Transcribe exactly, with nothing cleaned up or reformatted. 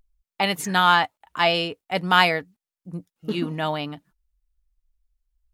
And it's not, I admire you knowing